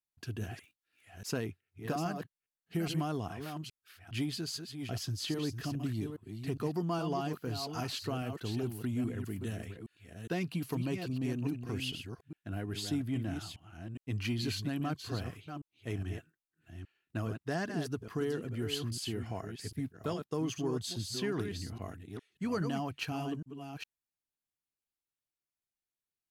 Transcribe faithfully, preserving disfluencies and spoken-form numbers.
today. Say, God, here's my life. Jesus, I sincerely come to you. Take over my life as I strive to live for you every day. Thank you for making me a new person, and I receive you now. In Jesus' name I pray. Amen. Now, if that is the prayer of your sincere heart, if you felt those words sincerely in your heart, you are now a child of